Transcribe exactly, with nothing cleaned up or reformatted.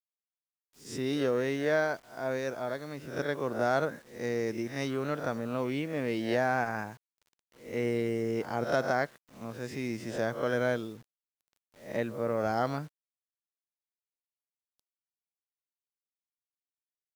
Sí, yo veía, a ver, ahora que me hiciste recordar, eh, Disney Junior también lo vi, me veía eh, Art Attack, no sé si, si sabes cuál era el, el programa.